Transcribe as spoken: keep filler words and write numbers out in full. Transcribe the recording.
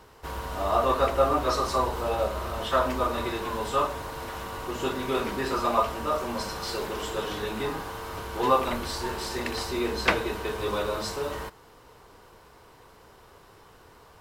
Адвокаттардың кассациялық шағымдарына келетін болсақ, көрсетілген бес азаматтың да қылмыстық ісі дұрыс дәрежеленген. Олардың істеген іс-әрекеттеріне байланысты